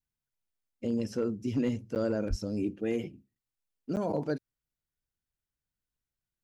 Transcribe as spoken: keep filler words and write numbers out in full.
En eso tienes toda la razón. Y pues, no, pero